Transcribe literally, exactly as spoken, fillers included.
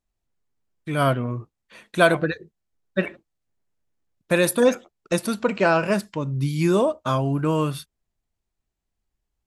Claro, claro, pero, pero, pero esto es, esto es porque ha respondido a unos...